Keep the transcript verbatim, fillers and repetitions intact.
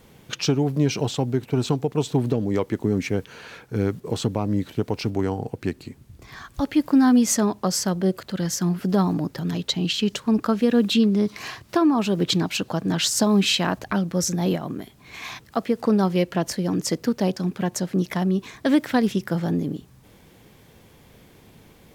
czy również osoby, które są po prostu w domu i opiekują się osobami, które potrzebują opieki? Opiekunami są osoby, które są w domu. To najczęściej członkowie rodziny. To może być na przykład nasz sąsiad albo znajomy. Opiekunowie pracujący tutaj są pracownikami wykwalifikowanymi.